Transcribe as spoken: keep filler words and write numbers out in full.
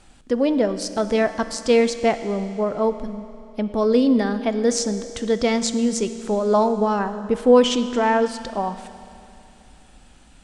The windows of their upstairs bedroom were open, and Paulina had listened to the dance music for a long while before she drowsed off.